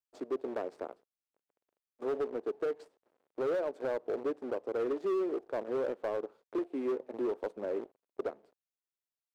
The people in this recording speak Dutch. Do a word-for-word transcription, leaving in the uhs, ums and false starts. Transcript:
als je bid en bijstaat. Bijvoorbeeld met de tekst, wil jij ons helpen om dit en dat te realiseren? Het kan heel eenvoudig. Klik hier en doe alvast mee. Bedankt.